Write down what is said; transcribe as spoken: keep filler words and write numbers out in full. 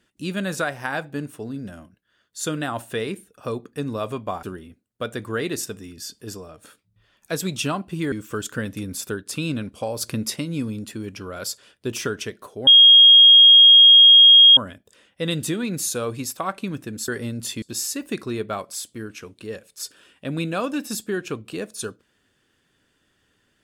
even as I have been fully known. So now faith, hope, and love abide. Three, but the greatest of these is love. As we jump here to First Corinthians thirteen, and Paul's continuing to address the church at Corinth. And in doing so, he's talking with them into specifically about spiritual gifts. And we know that the spiritual gifts are